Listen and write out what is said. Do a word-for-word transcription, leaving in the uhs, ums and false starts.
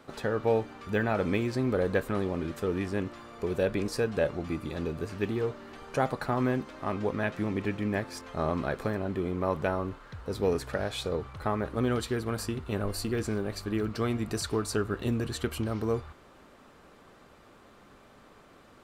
terrible, they're not amazing, but I definitely wanted to throw these in. But with that being said, that will be the end of this video. Drop a comment on what map you want me to do next. Um, I plan on doing Meltdown as well as Crash, so comment, let me know what you guys want to see, and I will see you guys in the next video. Join the Discord server in the description down below.